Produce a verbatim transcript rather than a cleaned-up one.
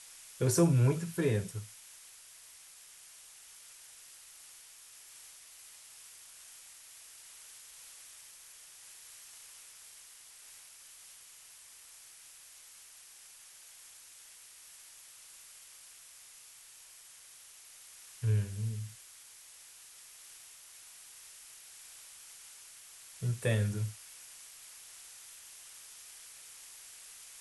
Eu sou muito friento. Hum, entendo.